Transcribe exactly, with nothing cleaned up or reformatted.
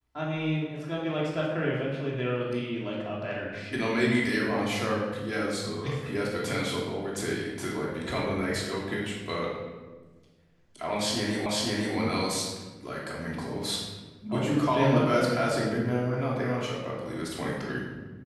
I mean, it's gonna be like Steph Curry, eventually there will be, like, a better You know, shooter. maybe Day'Ron Sharpe, he has, uh, he has potential to overtake to, like, become the next Jokic, but I don't see anyone else, like, coming close. Would you Oh, call him the Jalen best Green. passing big man right now? Day'Ron Sharpe, I believe, is twenty-three.